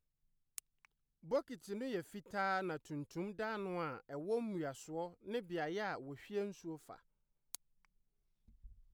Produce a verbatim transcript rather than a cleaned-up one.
Bokiti no yɛ fitaa na tuntum da ano a ɛwɔ mmuasoɔ ne beae a wɔhwie nsuo fa.